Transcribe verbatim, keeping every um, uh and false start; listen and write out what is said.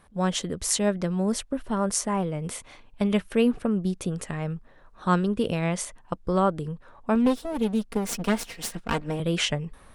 one should observe the most profound silence and refrain from beating time, humming the airs, applauding, or making ridiculous gestures of admiration.